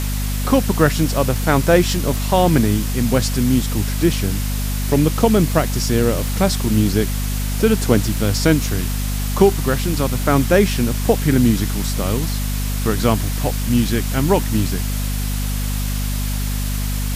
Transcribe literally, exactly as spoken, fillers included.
Chord progressions are the foundation of harmony in Western musical tradition, from the common practice era of classical music to the twenty-first century. Chord progressions are the foundation of popular musical styles, for example pop music and rock music.